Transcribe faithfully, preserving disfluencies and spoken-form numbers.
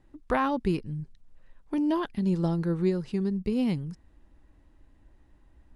browbeaten. We're not any longer real human beings.